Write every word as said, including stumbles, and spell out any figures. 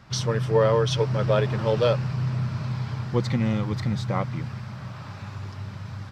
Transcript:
twenty-four hours, hope my body can hold up. What's gonna What's gonna stop you?